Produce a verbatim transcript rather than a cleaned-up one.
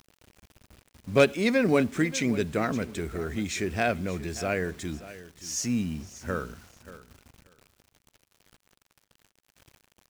But even when preaching the Dharma to her, he should have no desire to see her.